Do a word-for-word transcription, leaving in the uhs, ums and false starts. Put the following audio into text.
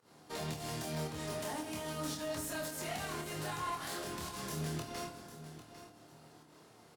Они уже совсем не так.